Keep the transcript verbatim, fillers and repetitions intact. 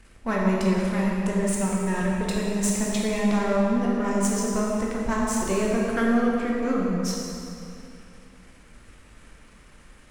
Why, my dear friend, there is not a matter between this country and our own that rises above the capacity of a colonel of dragoons.